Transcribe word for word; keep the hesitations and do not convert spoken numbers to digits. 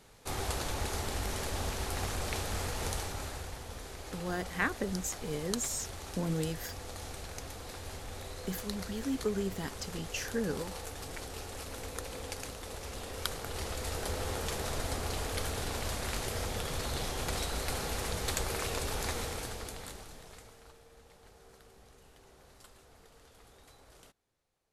What happens is, when we've, if we really believe that to be true,